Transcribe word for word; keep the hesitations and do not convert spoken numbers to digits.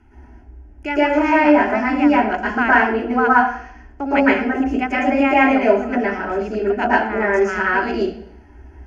แก้วแค่อยากจะให้พี่แยมแบบอธิบายนิดนึงว่าตรงไหนที่มันผิดแก้วจะได้แก้ได้เร็วขึ้นนะคะบางทีมันก็แบบงานช้าไปอีก